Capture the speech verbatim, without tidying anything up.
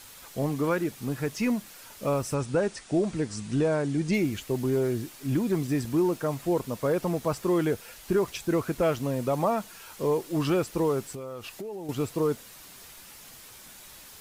Он говорит, мы хотим э, создать комплекс для людей, чтобы людям здесь было комфортно. Поэтому построили трех-четырехэтажные дома, э, уже строится школа, уже строят